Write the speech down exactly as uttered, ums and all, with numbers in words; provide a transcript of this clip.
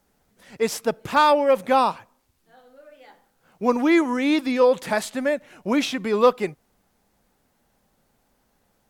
It's the power of God. Hallelujah. When we read the Old Testament, we should be looking